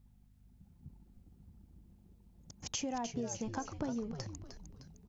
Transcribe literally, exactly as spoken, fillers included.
вчера песня как поют